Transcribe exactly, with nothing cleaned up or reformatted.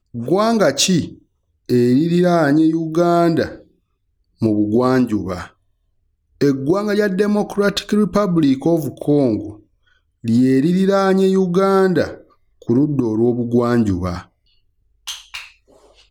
Ggwanga ki eririraanye Uganda mu bugwanjuba? Eggwanga lya Democratic Republic of Congo lyeririraanye Uganda ku ludda olw'obugwanjuba.